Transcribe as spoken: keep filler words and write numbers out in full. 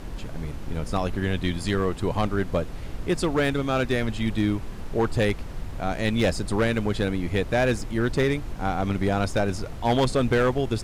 I mean, you know, it's not like you're going to do zero to one hundred, but it's a random amount of damage you do or take. Uh, and yes, it's random which enemy you hit. That is irritating. Uh, I'm going to be honest, that is almost unbearable. This